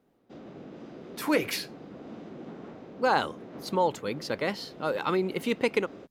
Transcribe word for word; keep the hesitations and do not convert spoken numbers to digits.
Twigs? Well, small twigs, I guess. I mean, if you're picking up...